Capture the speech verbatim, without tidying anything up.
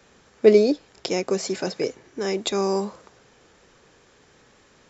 really okay I go see first wait Nigel